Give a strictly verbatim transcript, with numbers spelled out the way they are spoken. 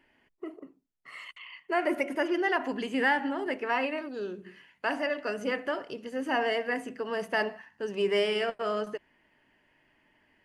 No, desde que estás viendo la publicidad, ¿no? De que va a ir el, va a ser el concierto y empiezas a ver así como están los videos